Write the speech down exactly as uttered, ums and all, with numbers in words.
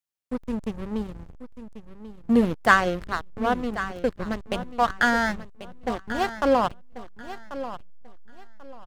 พูดจริงๆว่ามีพูดจริงๆว่ามีเหนื่อยใจค่ะเพราะว่ามีรู้สึกว่ามันเป็นข้ออ้างเป็นโจทย์เนี่ยตลอดโจทย์เนี่ยตลอดโจทย์เนี่ยตลอด